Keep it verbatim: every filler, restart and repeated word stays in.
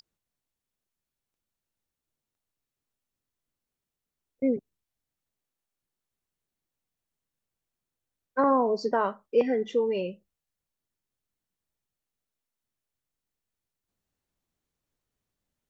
嗯，哦，我知道，也很出名。